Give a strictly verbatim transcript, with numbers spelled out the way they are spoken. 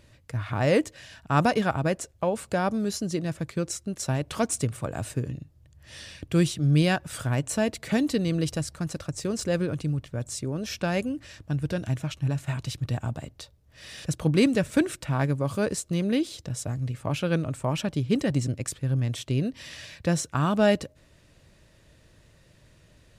Gehalt, aber ihre Arbeitsaufgaben müssen sie in der verkürzten Zeit trotzdem voll erfüllen. Durch mehr Freizeit könnte nämlich das Konzentrationslevel und die Motivation steigen. Man wird dann einfach schneller fertig mit der Arbeit. Das Problem der Fünf-Tage-Woche ist nämlich, das sagen die Forscherinnen und Forscher, die hinter diesem Experiment stehen, dass Arbeit